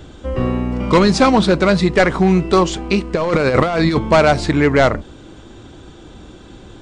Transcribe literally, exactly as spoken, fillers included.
Comenzamos a transitar juntos esta hora de radio para celebrar